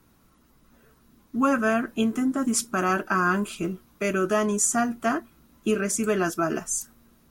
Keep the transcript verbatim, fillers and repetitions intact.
Weaver intenta disparar a Ángel, pero Danny salta y recibe las balas.